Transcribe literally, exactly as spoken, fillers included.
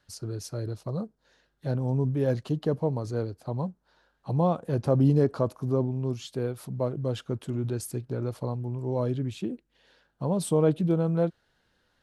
vesaire falan. Yani onu bir erkek yapamaz, evet, tamam. Ama e, tabii yine katkıda bulunur, işte f- ba- başka türlü desteklerde falan bulunur, o ayrı bir şey. Ama sonraki dönemler